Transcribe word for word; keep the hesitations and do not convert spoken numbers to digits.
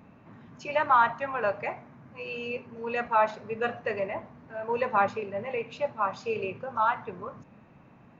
ചില മാറ്റങ്ങളൊക്കെ ഈ മൂലഭാഷ വിവർത്തകന് മൂലഭാഷയിൽ നിന്ന് ലക്ഷ്യഭാഷയിലേക്ക് മാറ്റുമ്പോൾ